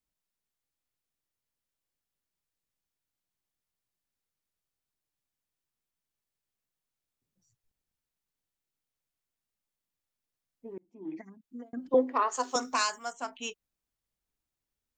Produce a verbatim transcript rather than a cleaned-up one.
Sim, sim, já fizemos um caça-fantasma, só que